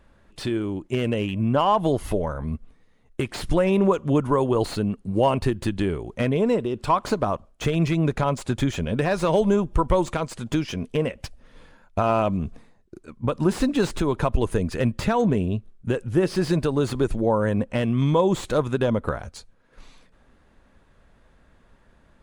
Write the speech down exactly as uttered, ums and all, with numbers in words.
to, in a novel form, explain what Woodrow Wilson wanted to do. And in it, it talks about changing the Constitution. It has a whole new proposed Constitution in it. Um, but listen just to a couple of things and tell me that this isn't Elizabeth Warren and most of the Democrats.